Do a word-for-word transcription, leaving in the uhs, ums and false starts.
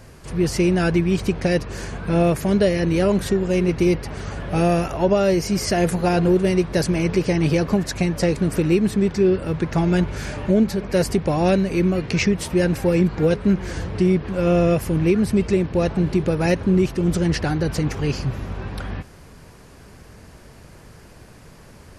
Wir sehen auch die Wichtigkeit äh, von der Ernährungssouveränität, äh, aber es ist einfach auch notwendig, dass wir endlich eine Herkunftskennzeichnung für Lebensmittel äh, bekommen und dass die Bauern eben geschützt werden vor Importen, die äh, von Lebensmittelimporten, die bei weitem nicht unseren Standards entsprechen.